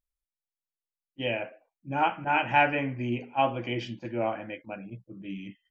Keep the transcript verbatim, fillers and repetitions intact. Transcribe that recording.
Yeah, not not having the obligation to go out and make money would be